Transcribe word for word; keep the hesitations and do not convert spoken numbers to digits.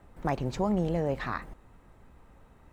หมายถึงช่วงนี้เลยค่ะ